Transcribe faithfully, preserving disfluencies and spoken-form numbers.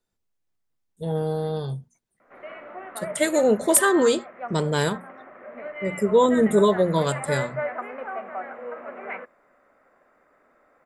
어, 저 태국은 코사무이 맞나요? 네, 그거는 들어본 것 같아요. 장립된 거죠.